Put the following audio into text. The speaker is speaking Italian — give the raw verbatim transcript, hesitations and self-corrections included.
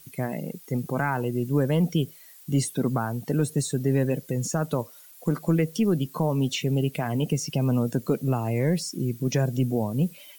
e temporale dei due eventi disturbante. Lo stesso deve aver pensato quel collettivo di comici americani che si chiamano The Good Liars, i bugiardi buoni,